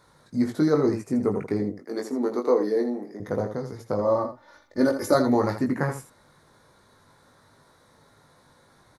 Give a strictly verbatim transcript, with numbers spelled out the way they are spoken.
Y estudio algo distinto porque en, en ese momento todavía en, en Caracas estaba, era- estaban como las típicas